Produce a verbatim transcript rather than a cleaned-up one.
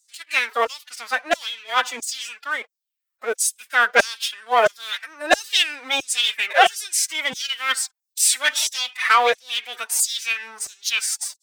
kept getting thrown off because I was like, no, I'm watching season three. But it's the third batch and whatever. And nothing means anything. Ever since Steven Universe switched up how it labeled its seasons and just